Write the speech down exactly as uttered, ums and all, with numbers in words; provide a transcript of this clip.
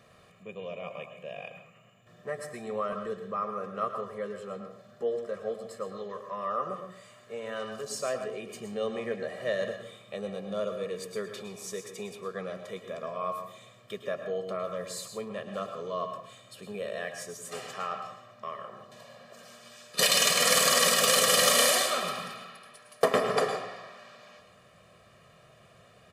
wiggle it out like that. Next thing you want to do at the bottom of the knuckle here, there's a bolt that holds it to the lower arm, and this side's at eighteen millimeter, the head, and then the nut of it is thirteen sixteenths. We're going to take that off, get that bolt out of there, swing that knuckle up so we can get access to the top arm.